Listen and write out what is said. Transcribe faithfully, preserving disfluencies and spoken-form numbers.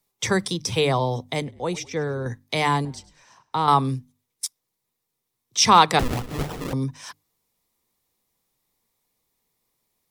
turkey tail and oyster and um, chaga. Um,